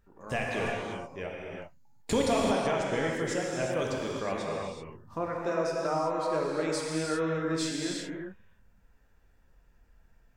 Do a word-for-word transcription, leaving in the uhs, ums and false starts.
That good. Yeah, yeah. Can we talk about Josh Berry for a second? I feel like it's a good crossover. one hundred thousand dollars, got a race win earlier this year.